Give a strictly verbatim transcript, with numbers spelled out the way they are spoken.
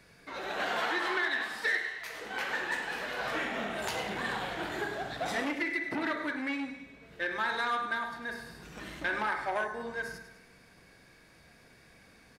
This man is sick. And if he could put up with me and my loudmouthness and my horribleness,